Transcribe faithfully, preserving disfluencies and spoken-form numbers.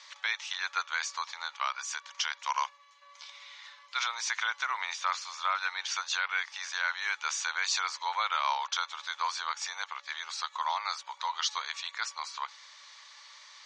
pet hiljada dvesta dvadeset četiri. Državni sekretar u Ministarstvu zdravlja Mirsad Đerek izjavio je da se već razgovara o četvrtoj dozi vakcine protiv virusa korona zbog toga što efikasnost vakcine